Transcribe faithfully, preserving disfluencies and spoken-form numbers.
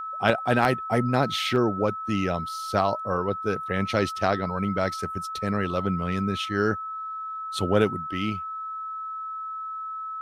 I and I I'm not sure what the um sal or what the franchise tag on running backs, if it's ten or eleven million this year. So what it would be.